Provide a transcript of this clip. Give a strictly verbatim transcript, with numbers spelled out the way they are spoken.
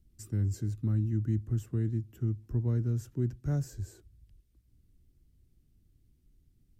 instances might you be persuaded to provide us with passes?